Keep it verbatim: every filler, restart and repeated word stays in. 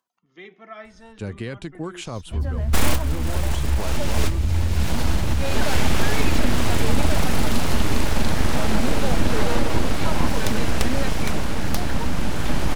Vaporizers. Gigantic workshops were built. The water supply.